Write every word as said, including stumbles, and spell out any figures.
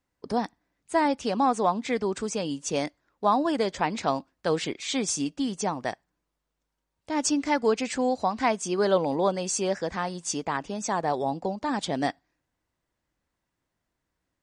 段。在铁帽子王制度出现以前，王位的传承都是世袭递降的。大清开国之初，皇太极为了笼络那些和他一起打天下的王公大臣们，